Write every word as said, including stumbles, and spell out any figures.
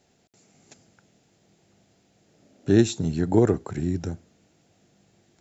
песни егора крида